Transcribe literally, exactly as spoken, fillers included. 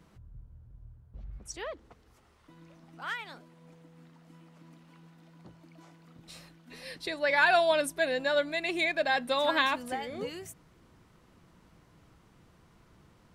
Let's do it. Finally. She was like, I don't want to spend another minute here that I don't Time have to. to. Let loose.